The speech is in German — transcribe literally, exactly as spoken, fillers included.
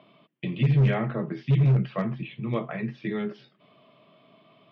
In diesem Jahr gab es siebenundzwanzig Nummer-eins-Singles.